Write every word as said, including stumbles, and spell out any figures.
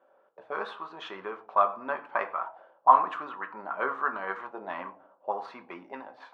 The first was a sheet of club notepaper, on which was written over and over the name Halsey B. Innes.